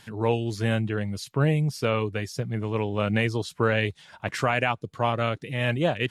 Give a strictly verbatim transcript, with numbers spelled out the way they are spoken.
It rolls in during the spring. So they sent me the little uh, nasal spray. I tried out the product and yeah, it